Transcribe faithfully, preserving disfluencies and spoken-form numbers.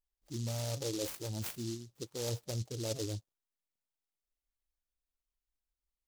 Una relación así que fue bastante larga.